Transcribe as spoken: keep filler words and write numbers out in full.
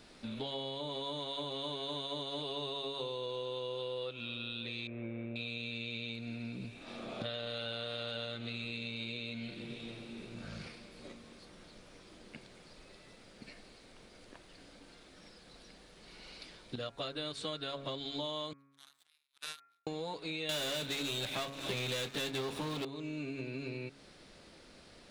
الضالين آمين. لقد صدق الله الرؤيا بالحق لتدخلن